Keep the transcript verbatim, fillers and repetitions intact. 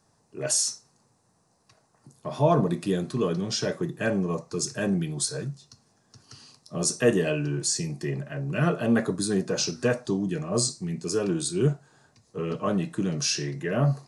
lesz. A harmadik ilyen tulajdonság, hogy n alatt az n mínusz egy, az egyenlő szintén n-nel. Ennek a bizonyítása dettó ugyanaz, mint az előző, annyi különbséggel,